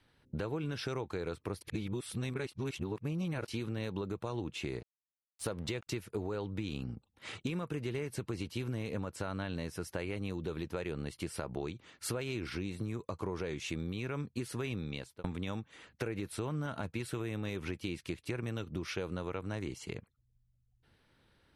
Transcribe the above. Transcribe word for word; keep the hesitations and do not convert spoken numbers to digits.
Довольно широкое распространение активное благополучие. Subjective well-being. Им определяется позитивное эмоциональное состояние удовлетворенности собой, своей жизнью, окружающим миром и своим местом в нем, традиционно описываемое в житейских терминах душевного равновесия.